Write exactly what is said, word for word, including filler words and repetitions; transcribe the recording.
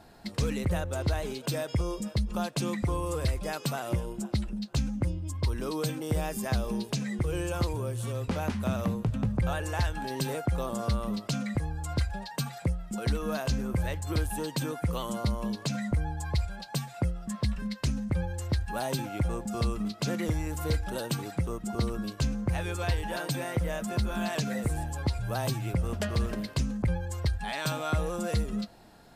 Olè ta bàbá Ìjẹ̀bú, kọ́ tó gbó ẹja pa o. Olówó ní àṣà o, olóhùn ọ̀ṣọ́ bákà o. Ọlámilékan, Olúwa mi ò fẹ́ dúró sójú kan. Why you dey bobo me? No dey use fake love, you bobo me. Everybody don't get their favorite best. Why you dey bobo me? I am my own way.